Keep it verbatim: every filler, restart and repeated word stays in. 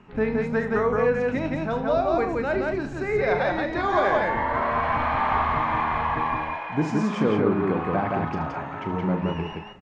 Things they wrote as kids. Hello, it's nice to see you. How you doing? This is a show where we go back in time to remember